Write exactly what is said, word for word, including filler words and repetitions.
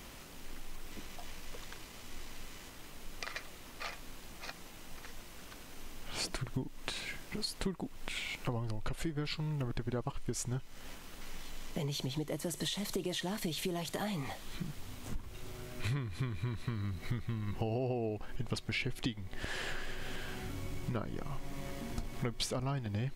Das tut gut. Das tut gut. Aber so ein Kaffee wäre schon, damit du wieder wach bist, ne? Wenn ich mich mit etwas beschäftige, schlafe ich vielleicht ein. Oh, etwas beschäftigen. Naja. Du bist alleine, ne?